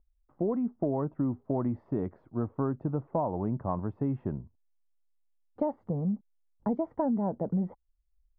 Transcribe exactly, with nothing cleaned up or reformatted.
forty-four through forty-six refer to the following conversation. Justin, I just found out that Miz